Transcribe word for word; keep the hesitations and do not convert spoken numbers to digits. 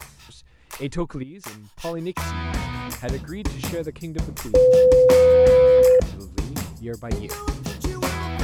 Eteocles and Polynices had agreed to share the kingdom between them year by year.